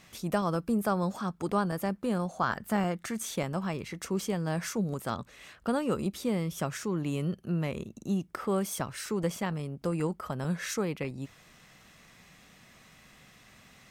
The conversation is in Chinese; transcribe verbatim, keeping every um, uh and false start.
提到的殡葬文化不断的在变化，在之前的话也是出现了树木葬，可能有一片小树林，每一棵小树的下面都有可能睡着一